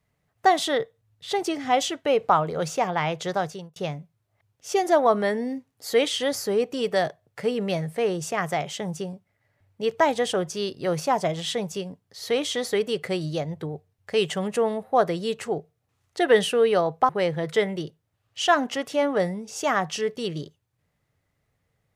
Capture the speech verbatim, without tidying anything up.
但是圣经还是被保留下来，直到今天。现在我们随时随地的可以免费下载圣经，你带着手机有下载着圣经，随时随地可以研读，可以从中获得益处。这本书有智慧和真理，上知天文，下知地理。